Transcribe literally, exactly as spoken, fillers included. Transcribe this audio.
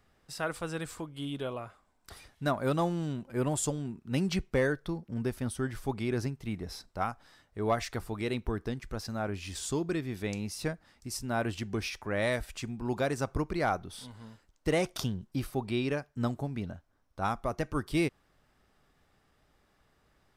necessário fazer fogueira lá. Não, eu não, eu não sou um, nem de perto um defensor de fogueiras em trilhas, tá? Eu acho que a fogueira é importante para cenários de sobrevivência e cenários de bushcraft, lugares apropriados. Uhum. Trekking e fogueira não combina, tá? Até porque